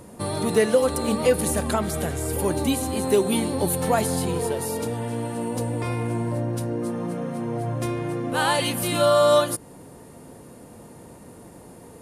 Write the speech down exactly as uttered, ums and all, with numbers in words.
to the Lord in every circumstance, for this is the will of Christ Jesus. But if you